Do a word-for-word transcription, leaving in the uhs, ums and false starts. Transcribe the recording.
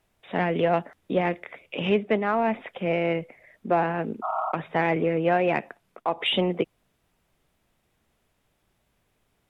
Australia jak حزب نو است که با استرالیا یک آپشن